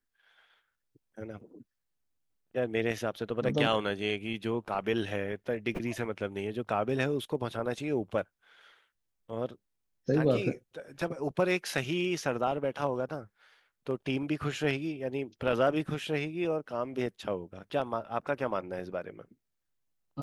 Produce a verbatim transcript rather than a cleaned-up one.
है ना। यार मेरे हिसाब से तो पता है क्या मतलब होना चाहिए कि जो काबिल है, इतना डिग्री से मतलब नहीं है, जो काबिल है उसको पहुंचाना चाहिए ऊपर। और सही ताकि बात है। त- जब ऊपर एक सही सरदार बैठा होगा ना, तो टीम भी खुश रहेगी, यानी प्रजा भी खुश रहेगी और काम भी अच्छा होगा। क्या मा, आपका क्या मानना है इस बारे में?